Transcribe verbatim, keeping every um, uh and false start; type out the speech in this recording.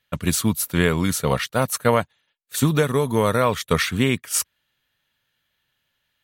на присутствие лысого штатского, всю дорогу орал, что Швейк